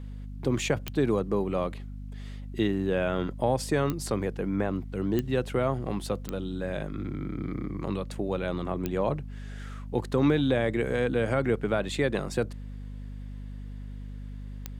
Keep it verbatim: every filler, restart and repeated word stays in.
De köpte ju då ett bolag i eh, Asien som heter Mentor Media, tror jag. Omsatte väl eh, om det var två eller en och en halv miljard. Och de är lägre, eller högre upp i värdekedjan. Så att